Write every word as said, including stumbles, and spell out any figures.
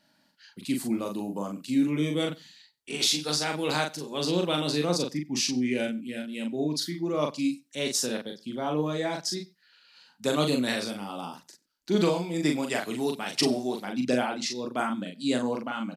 hogy kifulladóban, kiürülőben, és igazából hát az Orbán azért az a típusú ilyen, ilyen, ilyen bohóc figura, aki egy szerepet kiválóan játszik, de nagyon nehezen áll át. Tudom, mindig mondják, hogy volt már egy csomó, volt már liberális Orbán, meg ilyen Orbán, meg